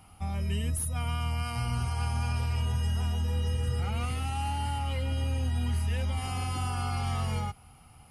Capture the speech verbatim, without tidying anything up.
Alisa